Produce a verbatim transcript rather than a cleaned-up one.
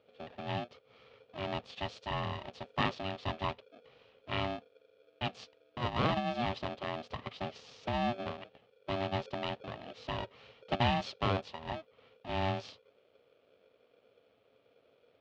and, and it's just, uh, it's a fascinating subject, and it's a lot easier sometimes to actually save money than it is to make money. So today's sponsor is